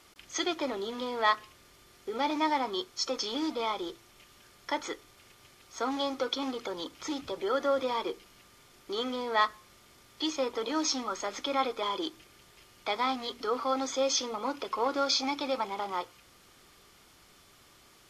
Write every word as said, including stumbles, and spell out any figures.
すべての人間は生まれながらにして自由であり、かつ尊厳と権利とについて平等である。人間は理性と良心を授けられてあり、互いに同胞の精神を持って行動しなければならない。